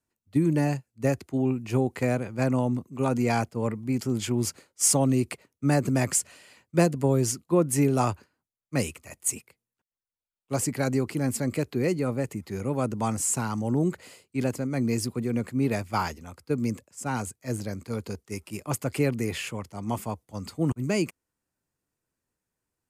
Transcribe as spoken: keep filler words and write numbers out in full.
Dűne, Deadpool, Joker, Venom, Gladiator, Beetlejuice, Sonic, Mad Max, Bad Boys, Godzilla, melyik tetszik? Klasszik Rádió kilencvenkettő egy, a vetítő rovatban számolunk, illetve megnézzük, hogy önök mire vágynak. Több mint százezren töltötték ki azt a kérdéssort a mafa pont hu-n, hogy melyik